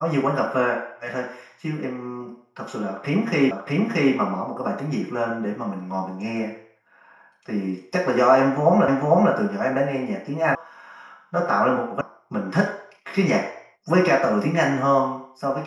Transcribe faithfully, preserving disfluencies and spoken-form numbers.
Nói về quán cà phê thôi, chứ em thật sự là hiếm khi hiếm khi mà mở một cái bài tiếng Việt lên để mà mình ngồi mình nghe. Thì chắc là do em vốn là em vốn là từ nhỏ em đã nghe nhạc tiếng Anh, nó tạo ra một cái mình thích cái nhạc với ca từ tiếng Anh hơn so với